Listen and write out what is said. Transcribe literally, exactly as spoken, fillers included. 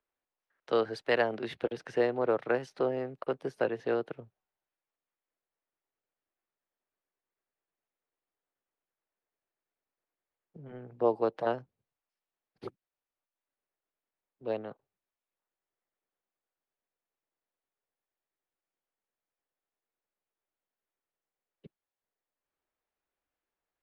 Todos esperando. Uy, pero es que se demoró resto en contestar ese otro. Mm, Bogotá. Bueno,